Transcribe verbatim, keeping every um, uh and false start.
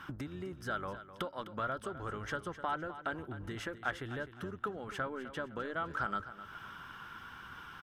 दिल्लीत जालो तो अकबराचो भरवंशाचो पालक आनी उपदेशक आशिल्ल्या तुर्क वंशावळीच्या बैराम खानाक